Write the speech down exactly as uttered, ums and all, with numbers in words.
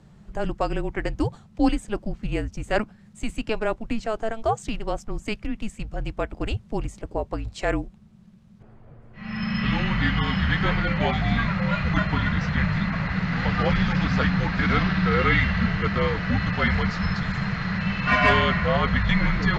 తాలు పగలగొట్టడంతో పోలీసులకు ఫిర్యాదు చేశారు. సీసీ కెమెరా ఫుటేజ్ ఆధారంగా శ్రీనివాస్ ను సెక్యూరిటీ సిబ్బంది పట్టుకుని పోలీసులకు అప్పగించారు.